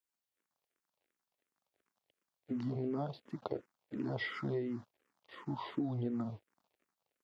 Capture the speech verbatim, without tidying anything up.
гимнастика для шеи шушунина